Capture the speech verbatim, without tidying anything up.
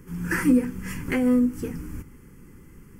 Yeah, and yeah.